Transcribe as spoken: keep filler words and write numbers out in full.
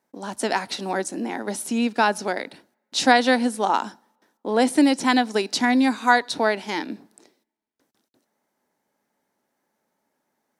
Lots of action words in there. Receive God's word. Treasure his law. Listen attentively. Turn your heart toward him.